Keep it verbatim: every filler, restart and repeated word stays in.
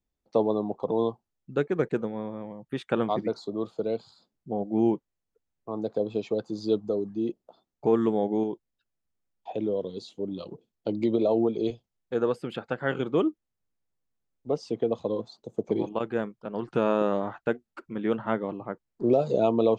طبعًا المكرونة. ده كده، كده ما ما فيش كلام في دي. عندك صدور فراخ. موجود. عندك يا باشا شوية الزبدة والدقيق. كله موجود. حلو يا ريس، فل أوي. هتجيب الأول إيه؟ ايه ده بس مش هحتاج حاجة غير دول؟ بس كده خلاص، أنت طب فاكر إيه؟ والله جامد، انا قلت هحتاج مليون حاجة ولا حاجة. لا يا عم، لو